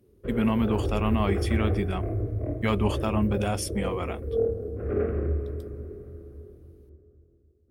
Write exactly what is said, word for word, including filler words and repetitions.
به نام دختران آیتی را دیدم یا دختران به دست می آورند.